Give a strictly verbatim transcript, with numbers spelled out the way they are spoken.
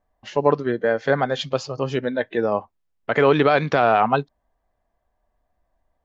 المشروع برضو بيبقى فاهم معلش، بس ما توهش منك كده. اه بعد كده قول لي بقى انت عملت